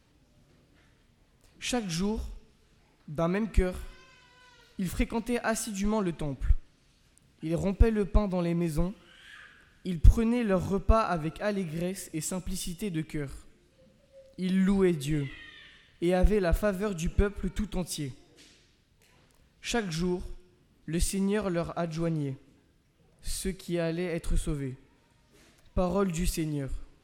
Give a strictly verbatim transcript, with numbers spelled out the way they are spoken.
Chaque jour, d'un même cœur, il fréquentait assidûment le temple. Il rompait le pain dans les maisons. Ils prenaient leur repas avec allégresse et simplicité de cœur. Ils louaient Dieu et avaient la faveur du peuple tout entier. Chaque jour, le Seigneur leur adjoignait ceux qui allaient être sauvés. Parole du Seigneur.